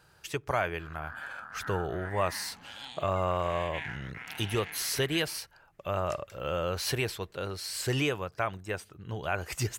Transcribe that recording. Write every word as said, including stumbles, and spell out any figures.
Правильно, что у вас э, идет срез, э, срез вот слева, там, где, ну, где